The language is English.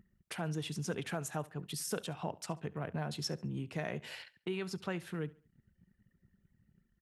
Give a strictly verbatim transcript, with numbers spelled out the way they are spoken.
trans issues and certainly trans healthcare, which is such a hot topic right now, as you said, in the U K, being able to play through a